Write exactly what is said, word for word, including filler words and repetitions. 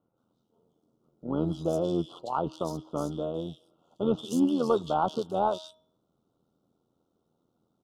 Wednesday, twice on Sunday. And it's easy to look back at that